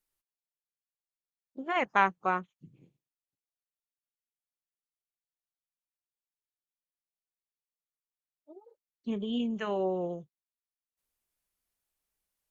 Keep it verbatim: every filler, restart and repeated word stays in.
Hija de Pascua. Qué lindo.